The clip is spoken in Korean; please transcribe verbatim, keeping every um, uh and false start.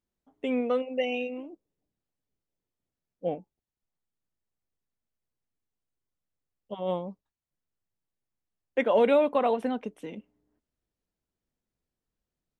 띵동댕. 어, 어. 그러니까 어려울 거라고 생각했지.